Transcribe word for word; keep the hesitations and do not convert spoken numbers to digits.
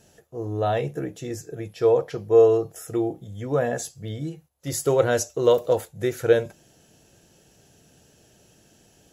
lighter, which is rechargeable through U S B. This store has a lot of different